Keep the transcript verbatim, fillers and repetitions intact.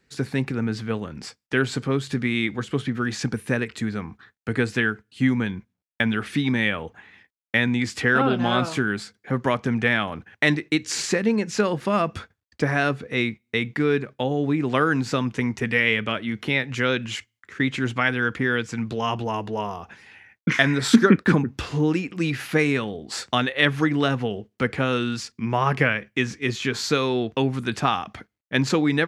to think of them as villains. They're supposed to be, we're supposed to be very sympathetic to them because they're human and they're female and these terrible oh, no. monsters have brought them down. And it's setting itself up to have a, a good, oh, we learned something today about you can't judge creatures by their appearance and blah, blah, blah. And the script completely fails on every level because MAGA is, is just so over the top. And so we never